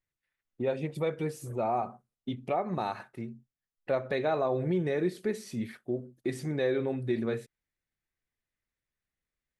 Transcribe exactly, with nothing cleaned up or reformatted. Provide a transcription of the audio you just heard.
E a gente vai precisar ir para Marte para pegar lá um minério específico. Esse minério, o nome dele vai ser